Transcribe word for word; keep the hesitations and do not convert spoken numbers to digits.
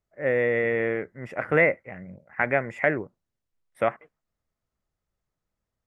آه، مش اخلاق، يعني حاجة مش حلوة. صح.